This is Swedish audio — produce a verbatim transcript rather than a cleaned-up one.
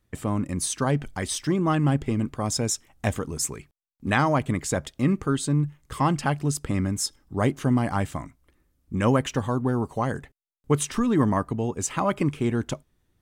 iPhone and Stripe, I streamlined my payment process effortlessly. Now I can accept in-person, contactless payments right from my iPhone. No extra hardware required. What's truly remarkable is how I can cater to